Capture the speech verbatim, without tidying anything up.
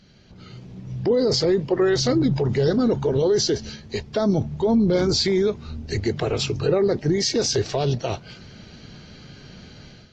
pueda seguir progresando, y porque además los cordobeses estamos convencidos de que para superar la crisis hace falta